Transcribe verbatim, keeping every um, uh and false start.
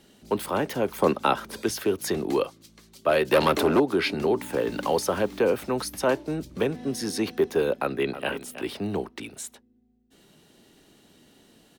und Freitag von acht bis vierzehn Uhr. Bei dermatologischen Notfällen außerhalb der Öffnungszeiten wenden Sie sich bitte an den ärztlichen Notdienst.